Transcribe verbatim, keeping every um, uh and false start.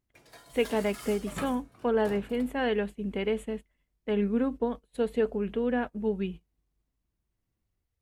Se caracterizó por la defensa de los intereses del grupo Sociocultura Bubi.